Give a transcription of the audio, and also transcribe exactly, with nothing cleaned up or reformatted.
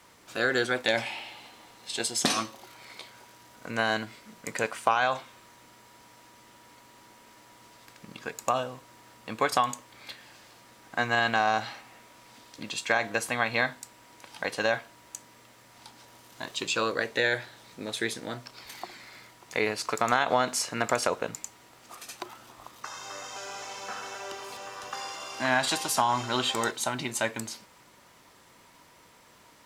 There it is right there. It's just a song. And then you click File. And you click File, Import Song. And then uh, you just drag this thing right here, right to there. That should show it right there, the most recent one. You just click on that once and then press Open. Yeah, it's just a song, really short, seventeen seconds.